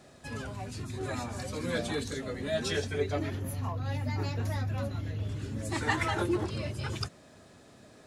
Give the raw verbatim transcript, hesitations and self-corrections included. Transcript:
Sau nu e aceeași telecabină? Nu e aceeași telecabină.